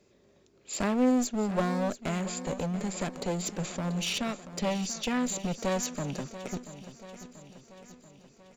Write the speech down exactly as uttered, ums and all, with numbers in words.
Sirens will wail as the interceptors perform sharp turns just meters from the front.